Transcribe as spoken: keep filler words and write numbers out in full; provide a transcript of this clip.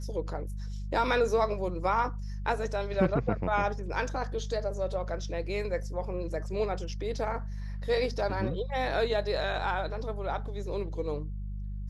zurück kannst. Ja, meine Sorgen wurden wahr. Als ich dann wieder in Deutschland war, habe ich diesen Antrag gestellt. Das sollte auch ganz schnell gehen. Sechs Wochen, sechs Monate später kriege ich dann eine E-Mail. Äh, ja, die, äh, der Antrag wurde abgewiesen ohne Begründung.